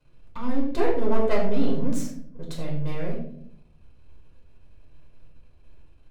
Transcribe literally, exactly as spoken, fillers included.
"I don't know what that means," returned Mary.